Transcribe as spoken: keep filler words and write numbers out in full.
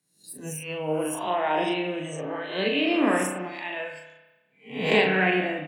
Let's see, well, what does Colorado do? Does it warrant litigating, or is someone kind of getting ready to